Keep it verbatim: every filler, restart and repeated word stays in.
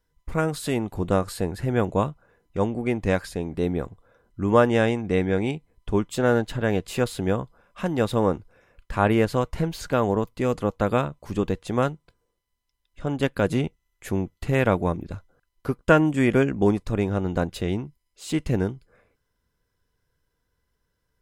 프랑스인 고등학생 세 명과 영국인 대학생 네 명, 루마니아인 네 명이 돌진하는 차량에 치였으며 한 여성은 다리에서 템스강으로 뛰어들었다가 구조됐지만 현재까지 중태라고 합니다. 극단주의를 모니터링하는 단체인 씨텐은